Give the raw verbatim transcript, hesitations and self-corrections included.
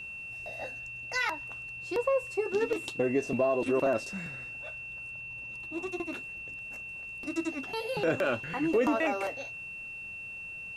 She just has two boobies. Better get some bottles real fast. I need what do you think?